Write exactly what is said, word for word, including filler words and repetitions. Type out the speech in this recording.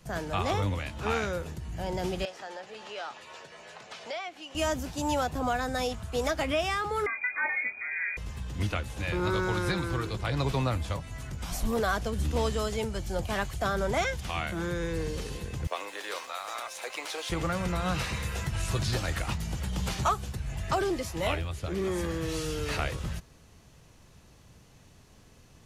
さんのね、ごめんごめん、はい、ナミレイさんのフィギュアね、フィギュア好きにはたまらない一品、なんかレアものみたいですね。なんかこれ全部取れると大変なことになるんでしょ。あ、そうな。あと登場人物のキャラクターのね、はい、うん、エヴァンゲリオンな、最近調子よくないもんな。そっちじゃないか。あ、あるんですね。ありますあります。はい。